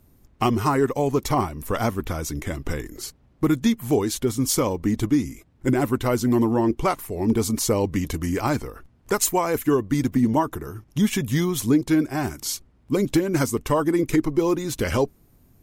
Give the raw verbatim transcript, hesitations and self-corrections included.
I'm hired all the time for advertising campaigns. But a deep voice doesn't sell B two B, and advertising on the wrong platform doesn't sell B two B either. That's why if you're a B two B marketer, you should use LinkedIn Ads. LinkedIn has the targeting capabilities to help